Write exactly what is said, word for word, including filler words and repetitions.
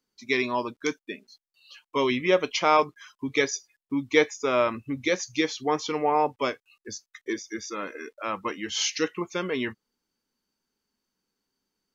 to getting all the good things. But if you have a child who gets who gets um, who gets gifts once in a while, but is is is uh, uh but you're strict with them and you're